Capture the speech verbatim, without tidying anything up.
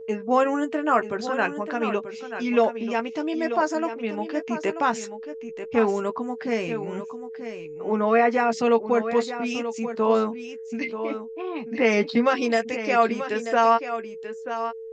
es bueno un entrenador personal, Juan Camilo, y lo y a mí también me pasa lo mismo que a ti te pasa, que uno como que uno como que uno ve allá solo cuerpos fits y todo. De hecho, imagínate que ahorita estaba